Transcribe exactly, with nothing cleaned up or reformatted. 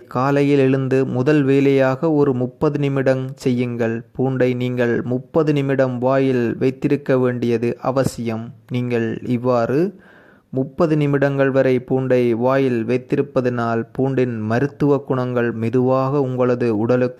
காலையில் எழுந்து முதல் வேலையாக ஒரு முப்பது நிமிடம் செய்யுங்கள். பூண்டை நீங்கள் முப்பது நிமிடம் வாயில் வைத்திருக்க வேண்டியது அவசியம். நீங்கள் இவ்வாறு முப்பது நிமிடங்கள் வரை பூண்டை வாயில் வைத்திருப்பதனால் பூண்டின் மருத்துவ குணங்கள் மெதுவாக உங்களது உடலுக்கு